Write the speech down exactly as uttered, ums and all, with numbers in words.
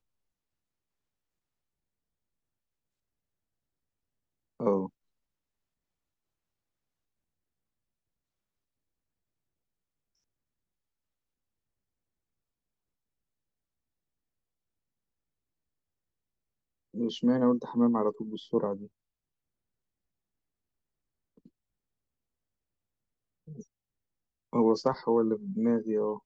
اه. اشمعنى قلت حمام على طول بالسرعة دي؟ هو صح، هو اللي في دماغي اه.